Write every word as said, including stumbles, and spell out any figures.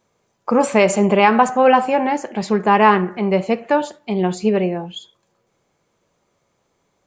Cruces entre ambas poblaciones resultarán en defectos en los híbridos.